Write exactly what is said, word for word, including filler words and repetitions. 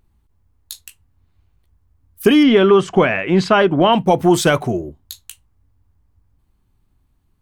Three yellow square inside one purple circle.